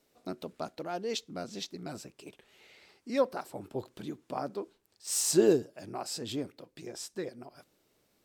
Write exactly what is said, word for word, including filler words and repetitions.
Não estou para aturar isto, mas isto e mais aquilo. E eu estava um pouco preocupado se a nossa gente, o P S D, não,